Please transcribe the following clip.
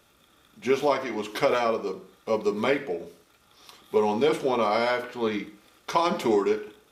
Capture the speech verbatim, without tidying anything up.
just like it was cut out of the of the maple. But on this one I actually contoured it